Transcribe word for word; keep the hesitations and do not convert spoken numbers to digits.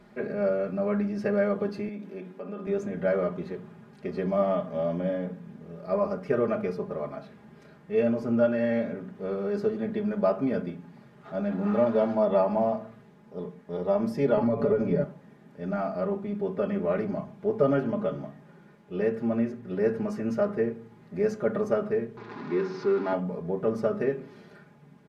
નવા ડીજી સાહેબ આવ્યા પછી એક પંદર દિવસની ડ્રાઈવ આપી છે કે જેમાં અમે આવા હથિયારોના કેસો કરવાના છે। એ અનુસંધાને એસઓજીની ટીમને બાતમી હતી અને ગુંદરણ ગામમાં રામા રામસી રામા કરંગિયા એના આરોપી પોતાની વાડીમાં પોતાના જ મકાનમાં લેથ મની લેથ મશીન સાથે ગેસ કટર સાથે ગેસના બોટલ સાથે